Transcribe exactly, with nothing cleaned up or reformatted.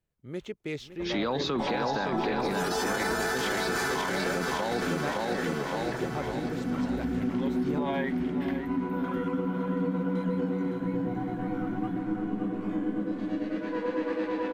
مےٚ چھِ پیسٹری. She also gets that gets that looks like